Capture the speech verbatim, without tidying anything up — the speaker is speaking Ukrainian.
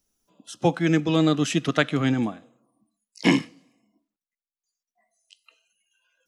спокою не було на душі, то так його і немає.